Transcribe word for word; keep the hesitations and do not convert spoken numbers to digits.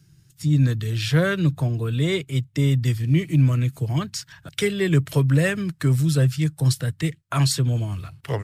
des jeunes Congolais était devenue une monnaie courante. Quel est le problème que vous aviez constaté en ce moment-là?